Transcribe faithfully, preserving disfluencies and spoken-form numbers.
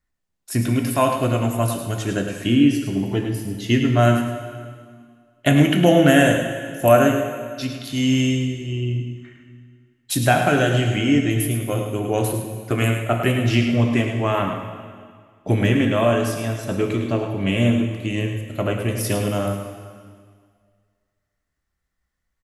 Sinto muito falta quando eu não faço uma atividade física, alguma coisa nesse sentido, mas é muito bom, né? Fora de que te dá qualidade de vida, enfim, go- eu gosto, também aprendi com o tempo a comer melhor, assim, a saber o que eu estava comendo, porque acaba influenciando na,